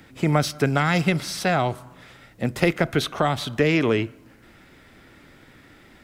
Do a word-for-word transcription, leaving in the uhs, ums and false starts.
He must deny himself and take up his cross daily